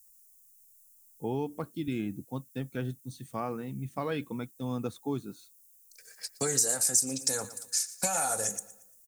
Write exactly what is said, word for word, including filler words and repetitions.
Opa, querido, quanto tempo que a gente não se fala, hein? Me fala aí, como é que estão andando as coisas? Pois é, faz muito tempo. Cara,